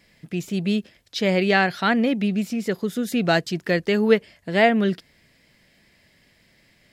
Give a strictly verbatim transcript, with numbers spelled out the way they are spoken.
PCB Shahryar Khan ने BBC से खुसूसी बातचीत करते हुए गैर मुल्की